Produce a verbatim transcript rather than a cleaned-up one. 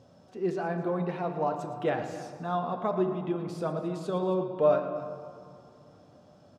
is I'm going to have lots of guests. Now, I'll probably be doing some of these solo, but